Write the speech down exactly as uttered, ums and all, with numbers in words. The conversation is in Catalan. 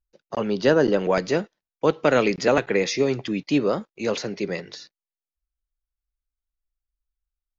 El mitjà del llenguatge pot paralitzar la creació intuïtiva i els sentiments.